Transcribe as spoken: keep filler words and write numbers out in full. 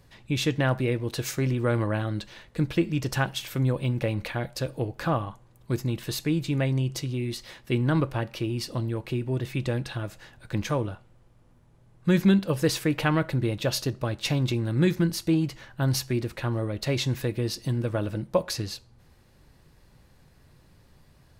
You should now be able to freely roam around, completely detached from your in-game character or car. With Need for Speed, you may need to use the number pad keys on your keyboard if you don't have a controller. Movement of this free camera can be adjusted by changing the movement speed and speed of camera rotation figures in the relevant boxes.